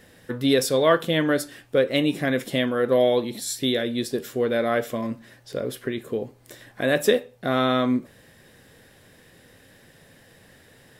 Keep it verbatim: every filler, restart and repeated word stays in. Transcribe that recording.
D S L R cameras, but any kind of camera at all. You can see I used it for that iPhone, so that was pretty cool. And that's it. Um,